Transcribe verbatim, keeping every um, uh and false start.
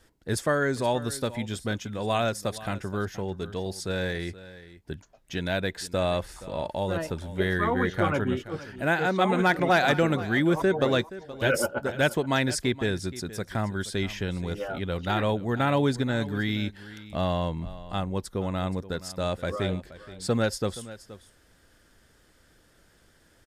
As far as, as all far the stuff all you just mentioned, a lot of that stuff's controversial. The Dulce, the genetic stuff, all that right. stuff's very, very controversial. Be, and I, I'm, I'm not gonna lie, I don't agree with it, but like that's that's what Mindscape is. It's it's a conversation with you know not we're not always gonna agree um, on what's going on with that stuff. I think some of that stuff's